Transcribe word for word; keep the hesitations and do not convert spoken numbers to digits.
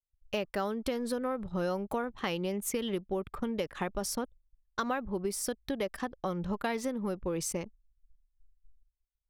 একাউণ্টেণ্টজনৰ ভয়ংকৰ ফাইনেঞ্চিয়েল ৰিপৰ্টখন দেখাৰ পাছত আমাৰ ভৱিষ্যতটো দেখাত অন্ধকাৰ যেন হৈ পৰিছে।